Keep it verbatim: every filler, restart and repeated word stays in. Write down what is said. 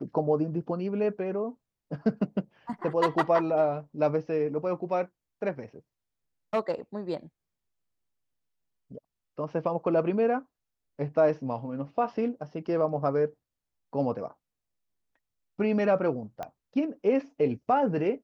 comodín disponible, pero se puede ocupar la, las veces, lo puede ocupar tres veces. Ok, muy bien. Ya. Entonces vamos con la primera. Esta es más o menos fácil, así que vamos a ver cómo te va. Primera pregunta. ¿Quién es el padre